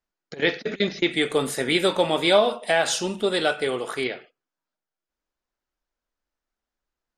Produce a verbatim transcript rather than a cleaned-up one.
Pero este principio concebido como Dios es asunto de la teología.